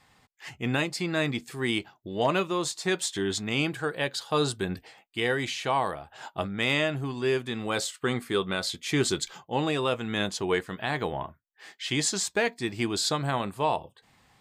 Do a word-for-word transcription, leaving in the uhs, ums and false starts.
In nineteen ninety-three, one of those tipsters named her ex-husband Gary Shara, a man who lived in West Springfield, Massachusetts, only eleven minutes away from Agawam. She suspected he was somehow involved.